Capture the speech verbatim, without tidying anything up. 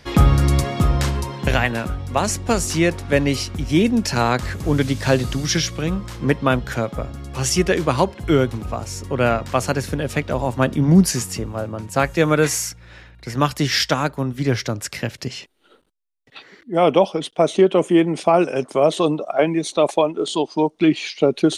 Rainer, was passiert, wenn ich jeden Tag unter die kalte Dusche springe mit meinem Körper? Passiert da überhaupt irgendwas? Oder was hat das für einen Effekt auch auf mein Immunsystem? Weil man sagt ja immer, das, das macht dich stark und widerstandskräftig. Ja, doch, es passiert auf jeden Fall etwas und einiges davon ist auch wirklich statistisch